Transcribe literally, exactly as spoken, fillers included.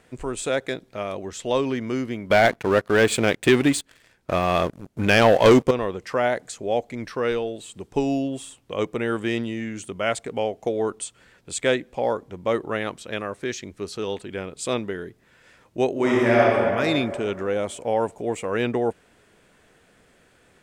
for a second. Uh, we're slowly moving back to recreation activities. Uh, now open are the tracks, walking trails, the pools, the open air venues, the basketball courts, the skate park, the boat ramps, and our fishing facility down at Sunbury. What we have remaining to address are, of course, our indoor